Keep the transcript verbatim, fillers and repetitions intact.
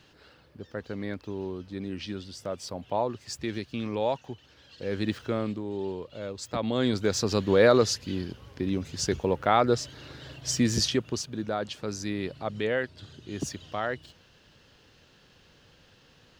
Departamento de Energias do Estado de São Paulo, que esteve aqui em loco, é, verificando é, os tamanhos dessas aduelas que teriam que ser colocadas, se existia a possibilidade de fazer aberto esse parque.